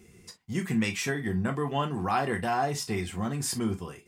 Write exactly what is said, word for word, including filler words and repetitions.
you can make sure your number one ride or die stays running smoothly.